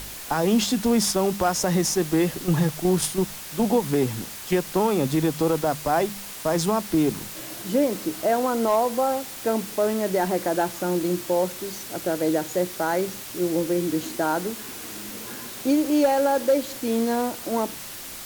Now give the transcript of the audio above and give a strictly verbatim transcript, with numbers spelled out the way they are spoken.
a instituição passa a receber um recurso do governo. Tia Tonha, diretora da P A I, faz um apelo. Gente, é uma nova campanha de arrecadação de impostos através da Cefaz e o governo do estado. E, e ela destina uma